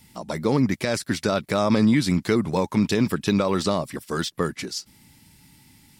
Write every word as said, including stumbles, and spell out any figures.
by going to Caskers dot com and using code welcome ten for ten dollars off your first purchase.